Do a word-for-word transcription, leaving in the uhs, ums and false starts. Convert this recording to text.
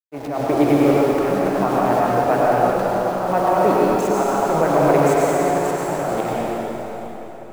Napi ini menunjukkan makanan kepada mati saat coba memeriksa